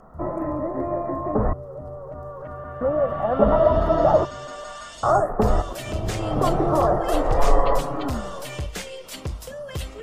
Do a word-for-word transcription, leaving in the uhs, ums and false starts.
Me and Emma.